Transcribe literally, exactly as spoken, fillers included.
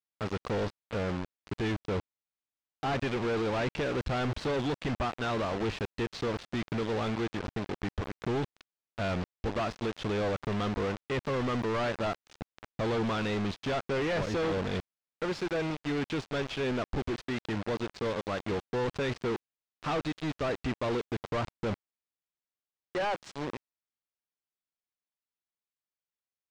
as a course um, to do. So I didn't really like it at the time. So looking back now, that I wish I did sort of speak another language. I think it would be pretty cool. Um, but that's literally all I can remember. And if I remember right, that hello, my name is Jack. So yeah, what so obviously then you were just mentioning that public speaking wasn't sort of like your forte. So how did you like develop the craft then? Yeah, it's